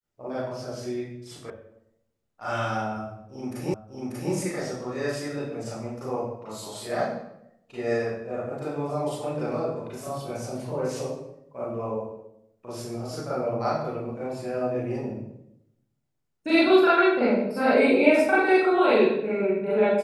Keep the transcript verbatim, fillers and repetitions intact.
una cosa así súper ah, intrínseca, intrínseca, se podría decir, del pensamiento pues, social, que de repente no nos damos cuenta, ¿no? De por qué estamos pensando eso cuando pues, se nos hace tan normal, pero no tenemos idea de dónde viene. Sí, justamente. O sea, y, y es parte como del, de, de la